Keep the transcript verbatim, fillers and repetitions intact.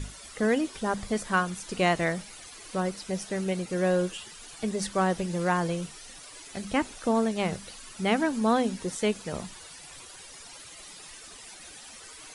Curly clapped his hands together, writes Mister Minnie-the-Road in describing the rally, and kept calling out, "Never mind the signal."